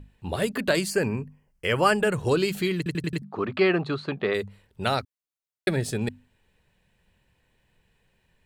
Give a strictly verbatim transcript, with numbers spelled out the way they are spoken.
Mike Tyson Evander Holyfield కొరికేయడం చూస్తుంటే నాకు భయమేసింది.